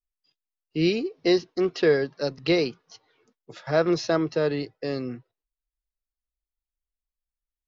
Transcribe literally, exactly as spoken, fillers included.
He is interred at Gate of Heaven Cemetery in